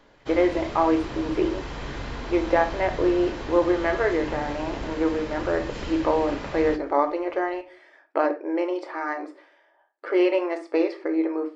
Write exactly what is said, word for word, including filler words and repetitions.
It isn't always easy. You definitely will remember your journey, and you'll remember the people and players involved in your journey, but many times creating a space for you to move